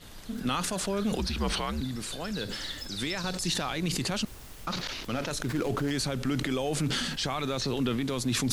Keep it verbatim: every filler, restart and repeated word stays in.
nachverfolgen und sich mal fragen, liebe Freunde, wer hat sich da eigentlich die Taschen gemacht? Man hat das Gefühl, okay, ist halt blöd gelaufen, schade, dass das unter Windhorst nicht funktioniert.